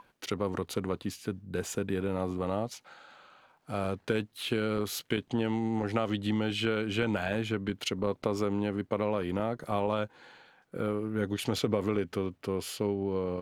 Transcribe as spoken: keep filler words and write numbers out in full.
třeba v roce dva tisíce deset, jedenáct, dvanáct. Teď zpětně možná vidíme, že, že ne, že by třeba ta země vypadala jinak, ale jak už jsme se bavili, to, to jsou